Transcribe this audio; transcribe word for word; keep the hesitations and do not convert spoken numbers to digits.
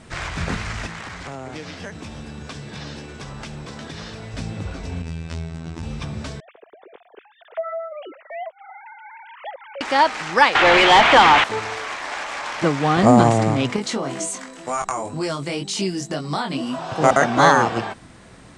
Uh, Give me a check. Pick up right where we left off. The one uh, must make a choice. Wow. Will they choose the money or the mob?